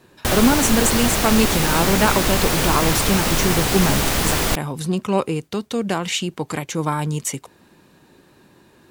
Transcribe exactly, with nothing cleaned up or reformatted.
Roman Zmrzlý z paměti národa o této události natočil dokument, za kterého vzniklo i toto další pokračování cyklu.